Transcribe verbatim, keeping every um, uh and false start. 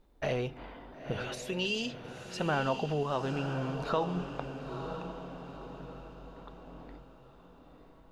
Ê, suy nghĩ xem là nó có phù hợp với mình không.